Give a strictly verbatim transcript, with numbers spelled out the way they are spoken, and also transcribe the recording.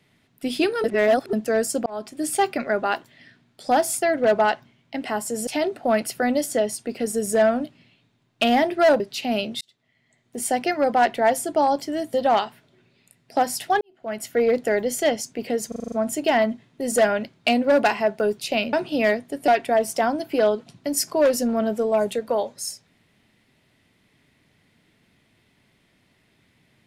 The human material throws the ball to the second robot, plus third robot, and passes ten points for an assist because the zone and robot changed. The second robot drives the ball to the third off, plus twenty points for your third assist because once again the zone and robot have both changed. From here, the third drives down the field and scores in one of the larger goals.